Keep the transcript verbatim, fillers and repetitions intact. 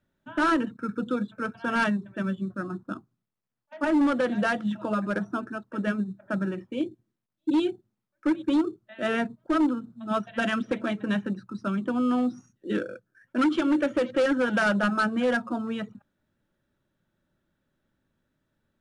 necessários para futuros profissionais de sistemas de informação? Quais modalidades de colaboração que nós podemos estabelecer? E, por fim, é, quando nós daremos sequência nessa discussão? Então, não, eu, eu não tinha muita certeza da, da maneira como ia se